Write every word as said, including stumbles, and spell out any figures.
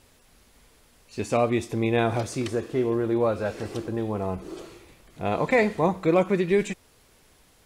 It's just obvious to me now how seized that cable really was after I put the new one on. Uh, okay, well, good luck with your do-it-yourself.